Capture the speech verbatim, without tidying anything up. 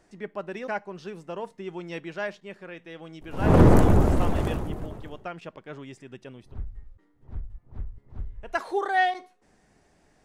тебе подарил, как он жив-здоров, ты его не обижаешь, нехера, ты его не обижаешь. На самой верхней полке, вот там сейчас покажу, если дотянусь тут. Это Хурейт!